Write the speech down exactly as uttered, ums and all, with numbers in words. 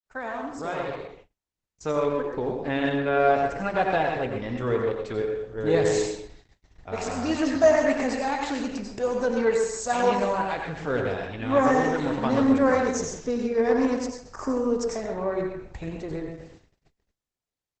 crowns. Right. So pretty cool, and uh, it's kind of got that like Android look to it. Very, yes. Uh, These are better because you actually get to build them yourself. You know what? I prefer that. You know, right. It's a little bit more fun. Android, it's a figure. I mean, it's cool. It's kind of already painted in.